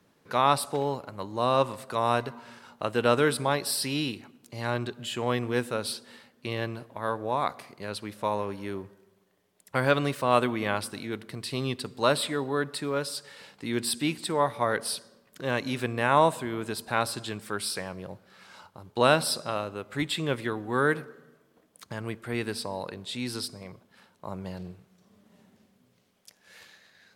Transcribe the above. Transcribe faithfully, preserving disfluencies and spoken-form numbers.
the gospel and the love of God, uh, that others might see and join with us in our walk as we follow you. Our Heavenly Father, we ask that you would continue to bless your word to us, that you would speak to our hearts, uh, even now through this passage in First Samuel. Uh, bless uh, the preaching of your word, and we pray this all in Jesus' name. Amen.